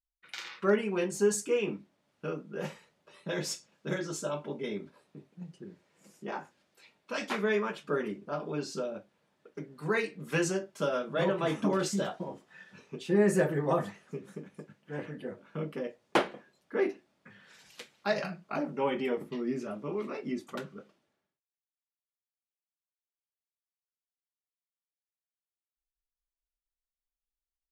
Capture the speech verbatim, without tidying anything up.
Bernie wins this game. So there's there's a sample game. Thank you. Yeah. Thank you very much, Bernie. That was uh, a great visit uh, right no, on my doorstep. No. Cheers, everyone. There we go. Okay. Great. I I have no idea if we'll use that, but we might use part of it.